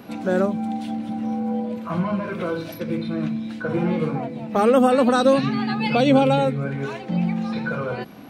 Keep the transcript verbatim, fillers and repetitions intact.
ले लो अम्मा मेरे प्रोजेक्ट के बीच में कभी नहीं बोलूंगी। फाड़ लो फाड़ लो फड़ा दो भाई फाड़ा।